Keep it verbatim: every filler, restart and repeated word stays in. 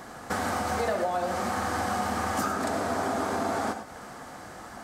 in a while.